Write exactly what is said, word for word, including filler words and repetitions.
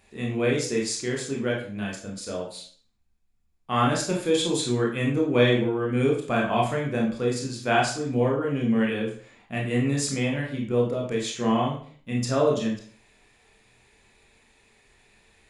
in ways they scarcely recognized themselves. Honest officials who were in the way were removed by offering them places vastly more remunerative, and in this manner he built up a strong, intelligent,